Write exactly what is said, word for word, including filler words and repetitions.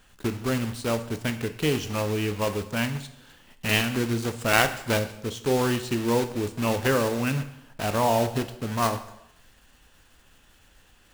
could bring himself to think occasionally of other things, and it is a fact that the stories he wrote with no heroine at all hit the mark.